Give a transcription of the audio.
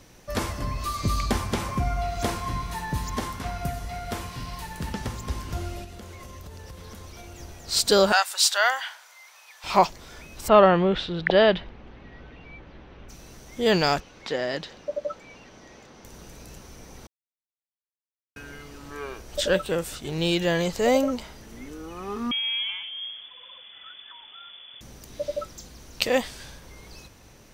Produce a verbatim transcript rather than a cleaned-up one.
Still half a star? Huh, I thought our moose was dead. You're not dead. Check if you need anything. Okay.